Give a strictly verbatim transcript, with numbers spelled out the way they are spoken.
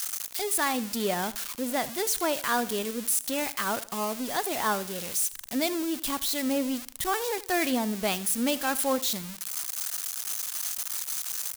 His idea was that this white alligator would scare out all the other alligators, and then we'd capture maybe twenty or thirty on the banks and make our fortune.